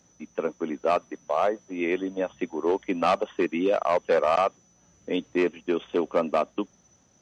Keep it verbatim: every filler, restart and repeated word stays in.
de tranquilidade, de paz, e ele me assegurou que nada seria alterado em termos de eu ser o candidato do